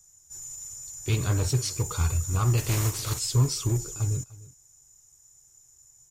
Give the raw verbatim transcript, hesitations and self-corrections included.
Wegen einer Sitzblockade nahm der Demonstrationszug einen